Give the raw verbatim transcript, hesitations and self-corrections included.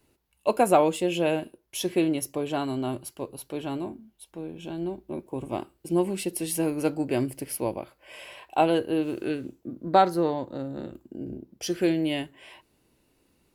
Okazało się, że przychylnie spojrzano na... Spo, spojrzano? Spojrzano? O kurwa, znowu się coś zagubiam w tych słowach. Ale y, y, bardzo y, przychylnie